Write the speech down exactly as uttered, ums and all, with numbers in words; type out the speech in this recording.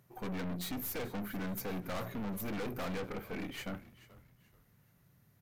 Un po' di amicizia e confidenzialità che Mozilla Italia preferisce.